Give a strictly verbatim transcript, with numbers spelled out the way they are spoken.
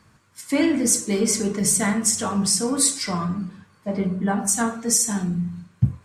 Fill this place with a sandstorm so strong that it blots out the sun.